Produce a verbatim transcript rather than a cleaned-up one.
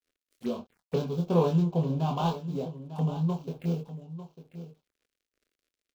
Ya. Pero entonces te lo venden como una magia, como un no sé qué, como un no sé qué.